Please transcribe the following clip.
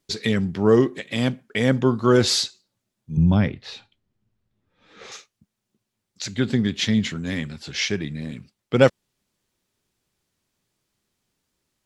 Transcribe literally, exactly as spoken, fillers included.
ambro- am- ambergris mite. It's a good thing they changed her name. That's a shitty name. But